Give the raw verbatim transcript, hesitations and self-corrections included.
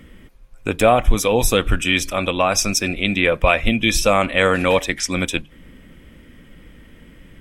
The Dart was also produced under license in India by Hindustan Aeronautics Limited.